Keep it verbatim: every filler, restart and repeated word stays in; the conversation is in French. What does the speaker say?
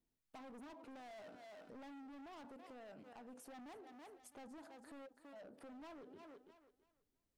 Par exemple, euh, l'alignement avec, euh, avec soi-même, c'est-à-dire que, que, que moi,